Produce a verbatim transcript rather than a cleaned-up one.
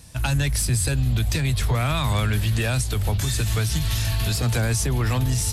Annexe et scènes de territoire. Le vidéaste propose cette fois-ci de s'intéresser aux gens d'ici.